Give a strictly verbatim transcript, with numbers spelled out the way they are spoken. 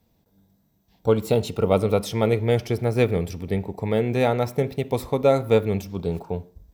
Policjanci prowadzą zatrzymanych mężczyzn na zewnątrz budynku komendy, a następnie po schodach wewnątrz budynku.